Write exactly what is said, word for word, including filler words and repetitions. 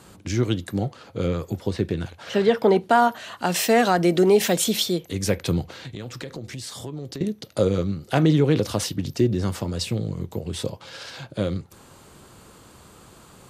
juridiquement euh, au procès pénal. Ça veut dire qu'on n'est pas affaire à des données falsifiées. Exactement. Et en tout cas qu'on puisse remonter, euh, améliorer la traçabilité des informations euh, qu'on ressort. Euh,